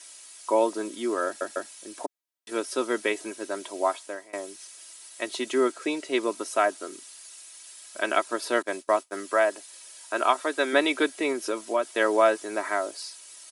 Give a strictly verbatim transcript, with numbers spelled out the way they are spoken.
gold and ewer, and poured into a silver basin for them to wash their hands. And she drew a clean table beside them. An upper servant brought them bread, and offered them many good things of what there was in the house.